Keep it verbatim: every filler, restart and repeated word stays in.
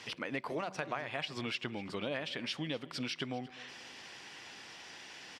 Ich meine, in der Corona-Zeit war ja, herrschte so eine Stimmung, so, ne? Da herrschte in Schulen ja wirklich so eine Stimmung,